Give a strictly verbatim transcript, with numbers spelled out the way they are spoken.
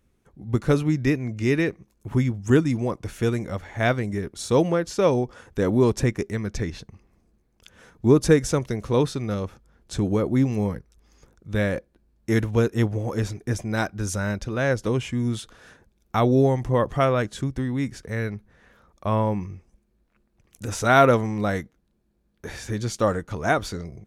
Because we didn't get it, we really want the feeling of having it, so much so that we'll take an imitation. We'll take something close enough to what we want that it it won't it's, it's not designed to last. Those shoes, I wore them for probably like two three weeks, and um the side of them, like, they just started collapsing.